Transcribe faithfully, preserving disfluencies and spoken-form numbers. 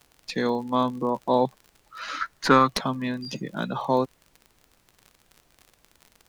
active member of the community and hosts